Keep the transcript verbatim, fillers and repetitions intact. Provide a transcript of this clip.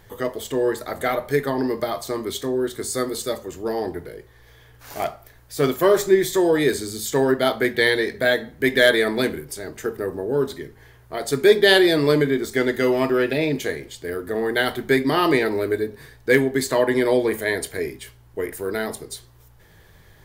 a couple stories. I've got to pick on him about some of the stories because some of the stuff was wrong today. All right. So the first news story is is a story about Big Daddy, Big Daddy Unlimited. See, I'm tripping over my words again. All right, so Big Daddy Unlimited is going to go under a name change. They're going now to Big Mommy Unlimited. They will be starting an OnlyFans page. Wait for announcements.